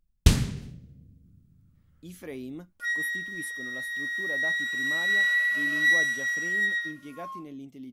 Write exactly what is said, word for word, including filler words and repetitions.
I frame costituiscono la struttura dati primaria dei linguaggi a frame impiegati nell'intelligenza